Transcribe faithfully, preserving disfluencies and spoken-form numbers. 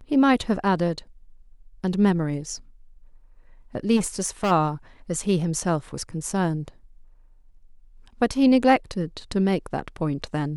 He might have added, and memories, at least as far as he himself was concerned. But he neglected to make that point then.